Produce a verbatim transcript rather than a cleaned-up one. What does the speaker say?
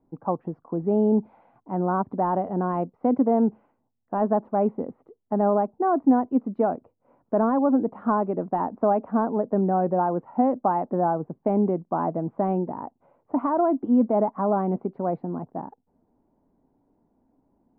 culture's cuisine and laughed about it. And I said to them, guys, that's racist. And they were like, no, it's not. It's a joke. But I wasn't the target of that, so I can't let them know that I was hurt by it, but that I was offended by them saying that. So how do I be a better ally in a situation like that?